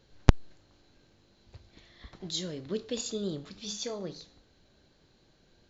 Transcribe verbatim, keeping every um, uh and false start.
джой будь посильней будь веселой